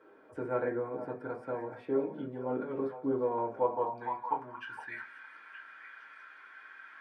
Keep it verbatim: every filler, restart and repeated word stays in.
Cezarego zatracała się i niemal rozpływała w łagodnej, komórczystej